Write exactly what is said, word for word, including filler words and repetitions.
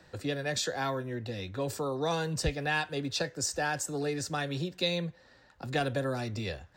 If you had an extra hour in your day, go for a run, take a nap, maybe check the stats of the latest Miami Heat game. I've got a better idea.